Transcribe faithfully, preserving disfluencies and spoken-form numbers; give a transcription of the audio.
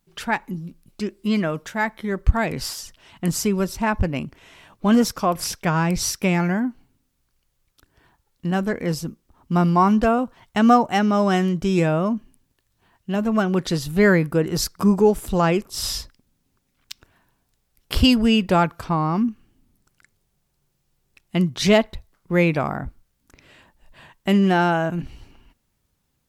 track, you know, track your price and see what's happening. One is called Skyscanner. Another is Momondo, M O M O N D O. Another one, which is very good, is Google Flights, Kiwi dot com, and Jet Radar. And uh,